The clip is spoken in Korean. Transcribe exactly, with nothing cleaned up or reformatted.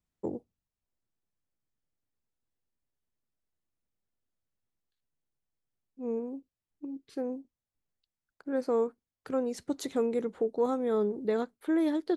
어. 음. 아무튼 그래서 그런 e스포츠 경기를 보고 하면 내가 플레이할 때도